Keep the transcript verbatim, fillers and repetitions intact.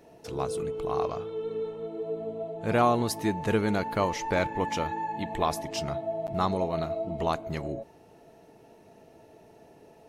lazuli plava. Realnost je drvena kao šperploča i plastična, namolovana u blatnjavu.